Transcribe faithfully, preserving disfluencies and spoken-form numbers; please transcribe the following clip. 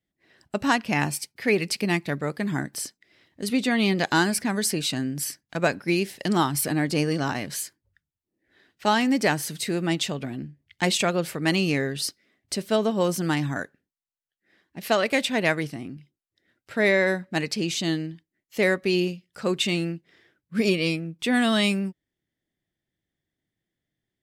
a podcast created to connect our broken hearts as we journey into honest conversations about grief and loss in our daily lives. Following the deaths of two of my children, I struggled for many years to fill the holes in my heart. I felt like I tried everything: prayer, meditation, therapy, coaching, reading, journaling.